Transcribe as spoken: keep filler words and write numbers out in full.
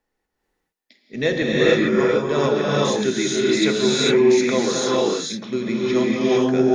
In Edinburgh, Darwin studied under several famous scholars, including John Walker.